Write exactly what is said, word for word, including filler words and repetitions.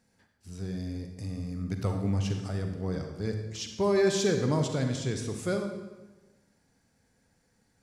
זה בתרגומה של איה ברויה. ופה יש, במאור שתיים יש סופר.